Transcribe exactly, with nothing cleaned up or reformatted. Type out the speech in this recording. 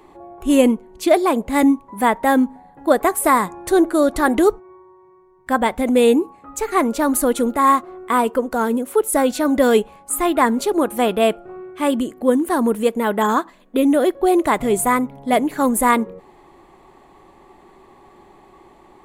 Thiền chữa lành thân và tâm của tác giả Tunku Thondup. Các bạn thân mến, chắc hẳn trong số chúng ta ai cũng có những phút giây trong đời say đắm trước một vẻ đẹp hay bị cuốn vào một việc nào đó đến nỗi quên cả thời gian lẫn không gian.